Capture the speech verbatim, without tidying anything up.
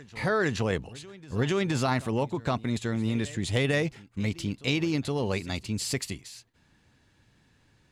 Heritage labels, originally designed for local companies during the industry's heyday from eighteen eighty until the late nineteen sixties.